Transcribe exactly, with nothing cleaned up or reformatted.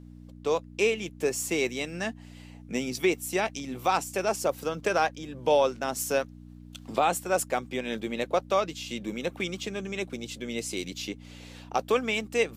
Elitserien in Svezia il Västerås affronterà il Bollnäs. Västerås campione nel duemilaquattordici, duemilaquindici e nel duemilaquindici duemilasedici. Attualmente